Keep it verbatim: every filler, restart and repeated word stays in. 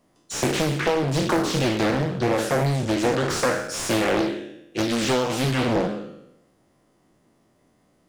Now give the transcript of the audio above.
C'est une plante dicotylédone de la famille des Adoxaceae et du genre Viburnum.